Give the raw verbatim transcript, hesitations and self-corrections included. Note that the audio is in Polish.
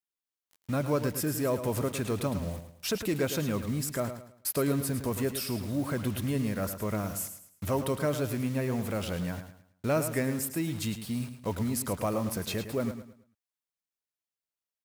Nagła decyzja o powrocie do domu, szybkie gaszenie ogniska, w stojącym powietrzu głuche dudnienie raz po raz. W autokarze wymieniają wrażenia. Las gęsty i dziki, ognisko palące ciepłem.